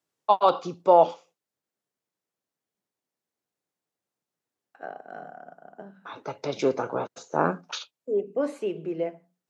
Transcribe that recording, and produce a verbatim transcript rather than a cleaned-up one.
Tipo. Uh, ti è piaciuta questa? Sì, possibile.